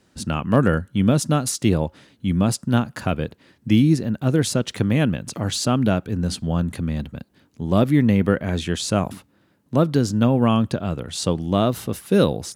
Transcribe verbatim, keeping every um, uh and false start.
must not murder, you must not steal, you must not covet. These and other such commandments are summed up in this one commandment. Love your neighbor as yourself. Love does no wrong to others, so love fulfills